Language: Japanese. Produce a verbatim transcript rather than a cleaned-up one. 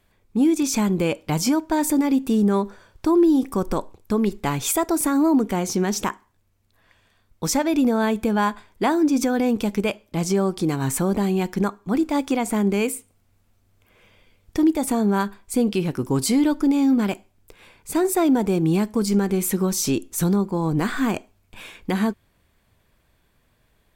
ミュージシャンでラジオパーソナリティのトミーこと富田久人さんをお迎えしました。おしゃべりの相手はラウンジ常連客でラジオ沖縄相談役の森田明さんです。富田さんはせんきゅうひゃくごじゅうろくねん生まれ、さんさいまで宮古島で過ごし、その後那覇へ。那覇